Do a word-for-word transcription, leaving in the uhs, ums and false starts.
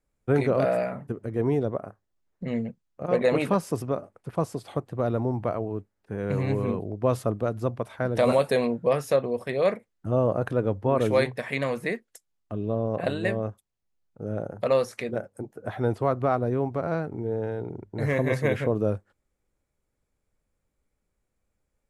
رنجة اه يبقى تبقى جميلة بقى. مم. يبقى اه جميل. وتفصص بقى، تفصص تحط بقى ليمون بقى وت... و- وبصل بقى، تظبط حالك بقى. طماطم وبصل وخيار اه أكلة جبارة وشوية دي. طحينة وزيت. الله قلب. الله. لا خلاص كده. لا انت احنا نتوعد بقى على يوم بقى ن... نخلص المشوار ده.